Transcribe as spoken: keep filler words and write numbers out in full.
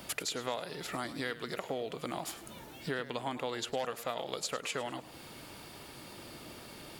to survive, right? You're able to get a hold of enough. You're able to hunt all these waterfowl that start showing up.